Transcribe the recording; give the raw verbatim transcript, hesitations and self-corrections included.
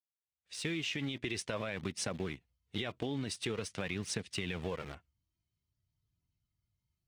Все еще не переставая быть собой, я полностью растворился в теле ворона.